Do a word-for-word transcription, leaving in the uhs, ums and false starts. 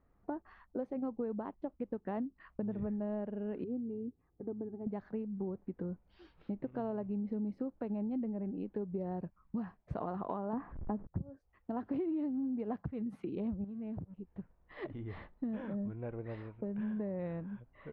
apa lo senggol gue bacok gitu kan, Iya. bener-bener ini bener-bener ngajak ribut gitu. Itu kalau lagi Hmm. misu-misu pengennya dengerin itu biar wah seolah-olah aku ngelakuin yang dilakuin si Eminem gitu. Iya. Heeh, benar benar benar. bener